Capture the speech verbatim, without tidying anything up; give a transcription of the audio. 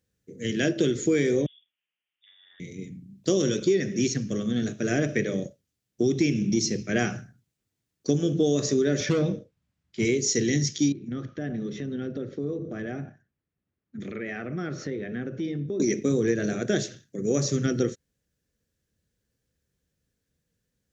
el alto del fuego, eh, todos lo quieren, dicen por lo menos las palabras, pero Putin dice, pará, ¿cómo puedo asegurar yo que Zelensky no está negociando un alto al fuego para rearmarse, ganar tiempo y después volver a la batalla? Porque vos haces un alto al fuego